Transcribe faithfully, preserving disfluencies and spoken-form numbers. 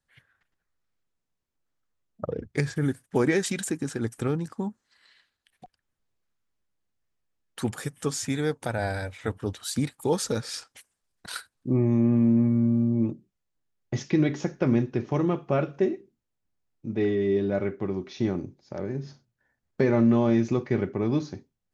A ver, es ele- podría decirse que es electrónico. Tu objeto sirve para reproducir cosas. Mm, es que no exactamente, forma parte de la reproducción, ¿sabes? Pero no es lo que reproduce.